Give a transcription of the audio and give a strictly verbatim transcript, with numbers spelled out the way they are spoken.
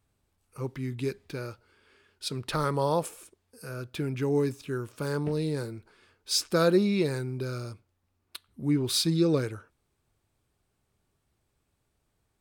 Hope you get uh, some time off uh, to enjoy with your family and study, and uh, we will see you later.